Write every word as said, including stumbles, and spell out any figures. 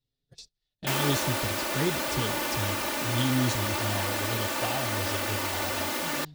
And I always think that it's great to, to use and have a little flowers a good model.